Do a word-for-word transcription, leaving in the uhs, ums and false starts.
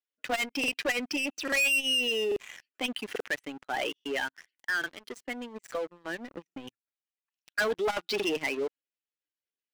twenty twenty-three. Thank you for pressing play here um, and just spending this golden moment with me. I would love to hear how you're